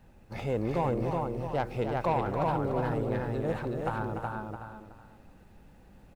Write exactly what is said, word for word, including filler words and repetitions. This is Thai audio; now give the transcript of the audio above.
เห็นก่อนก่อนอยากเห็นก่อนว่าทำยังไงไงได้ทำตามตาม